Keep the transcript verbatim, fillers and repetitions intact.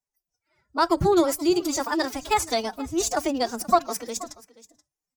Marco Polo ist lediglich auf andere Verkehrsträger und nicht auf weniger Transport ausgerichtet.